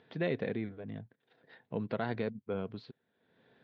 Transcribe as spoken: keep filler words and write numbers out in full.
ابتدائي تقريبا يعني. قمت رايح جايب بص